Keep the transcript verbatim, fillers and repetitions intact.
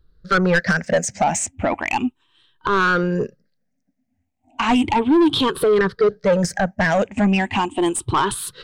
Vermeer Confidence Plus program. Um, I, I really can't say enough good things about Vermeer Confidence Plus.